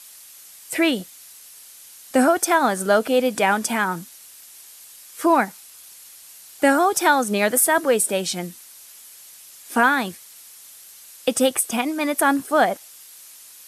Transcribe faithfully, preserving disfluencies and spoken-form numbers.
three. The hotel is located downtown. four. The hotel is near the subway station. five. It takes ten minutes on foot.